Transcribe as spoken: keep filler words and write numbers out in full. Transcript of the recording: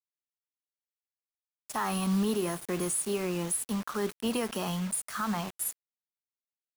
Tie-in media for this series include video games, comics,